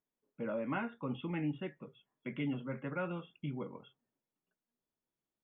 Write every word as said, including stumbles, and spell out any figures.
Pero además consumen insectos, pequeños vertebrados y huevos.